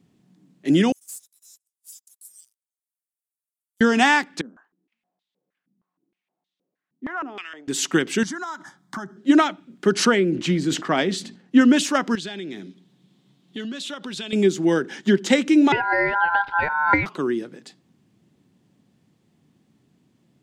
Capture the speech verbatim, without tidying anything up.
And you know, you're an actor. You're not honoring the scriptures. You're not, you're not portraying Jesus Christ. You're misrepresenting him. You're misrepresenting his word. You're taking my mockery of it.